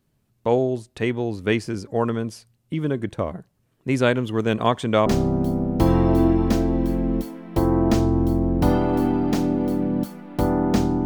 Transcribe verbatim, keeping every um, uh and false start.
Bowls, tables, vases, ornaments, even a guitar. These items were then auctioned off.